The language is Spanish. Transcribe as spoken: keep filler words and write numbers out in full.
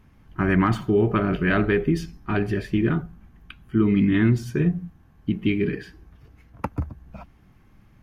Además jugó para el Real Betis, Al-Jazira, Fluminense y Tigres.